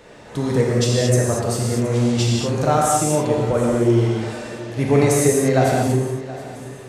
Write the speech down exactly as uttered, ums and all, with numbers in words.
Tutte coincidenze ha fatto sì che noi ci incontrassimo, che poi lui riponesse in me la fiducia